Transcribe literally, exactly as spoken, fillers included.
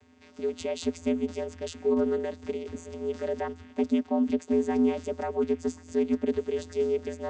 Включающихся Веденская школа номер три, Звенигорода. Такие комплексные занятия проводятся с целью предупреждения безнаказанности